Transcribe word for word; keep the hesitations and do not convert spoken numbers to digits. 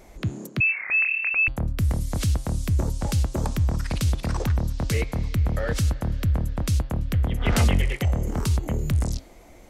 Big Earth.